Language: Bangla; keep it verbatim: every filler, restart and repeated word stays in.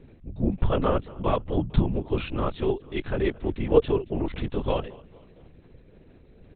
গুম্ফা নাচ বা বৌদ্ধ মুখোশ নাচও এখানে প্রতি বছর অনুষ্ঠিত হয়।